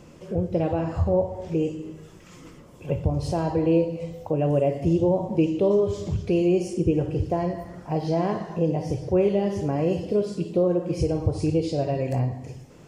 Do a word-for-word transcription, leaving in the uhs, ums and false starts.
un trabajo de responsable, colaborativo de todos ustedes y de los que están allá en las escuelas, maestros y todo lo que hicieron posible llevar adelante.